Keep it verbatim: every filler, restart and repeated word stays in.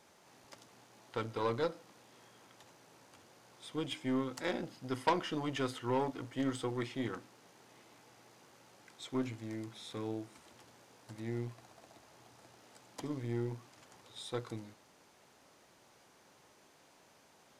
type delegate, switch view, and the function we just wrote appears over here. Switch view, solve, view, to view, second.